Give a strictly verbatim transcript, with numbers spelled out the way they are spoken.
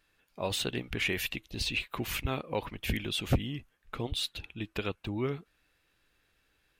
Außerdem beschäftigte sich Kuffner auch mit Philosophie, Kunst, Literatur